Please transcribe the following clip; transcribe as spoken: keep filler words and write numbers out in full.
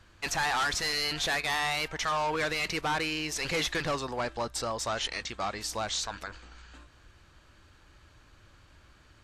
Anti-arson, Shy Guy, Patrol, we are the antibodies. In case you couldn't tell, those are the white blood cells slash antibodies slash something.